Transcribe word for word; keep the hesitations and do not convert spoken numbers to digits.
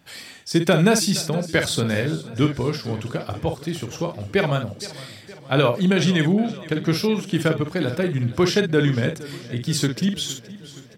C'est un assistant personnel de poche, ou en tout cas à porter sur soi en permanence. Alors, imaginez-vous quelque chose qui fait à peu près la taille d'une pochette d'allumettes et qui se clipse